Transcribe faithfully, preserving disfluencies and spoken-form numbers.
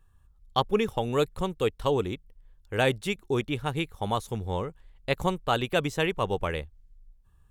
আপুনি সংৰক্ষণ তথ্যাৱলীত ৰাজ্যিক ঐতিহাসিক সমাজসমূহৰ এখন তালিকা বিচাৰি পাব পাৰে।